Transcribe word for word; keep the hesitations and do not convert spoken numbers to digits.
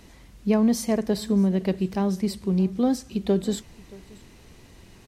Hi ha una certa suma de capitals disponibles i tots es